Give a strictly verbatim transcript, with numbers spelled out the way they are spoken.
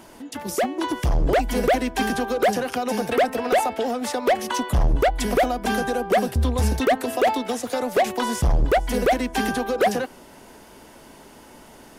Tipo, samba do pau. E tem aquele pique jogando a xereca no treme, treme nessa porra, me chama de tchucau. Tipo aquela brincadeira boba que tu lança, tudo que eu falo tu dança, quero ver disposição. Tem aquele pique jogando a xereca.